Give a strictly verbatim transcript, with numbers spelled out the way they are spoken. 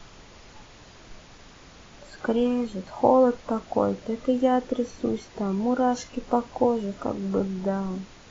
Скрежет, холод такой, так и я трясусь там, мурашки по коже, как бы да.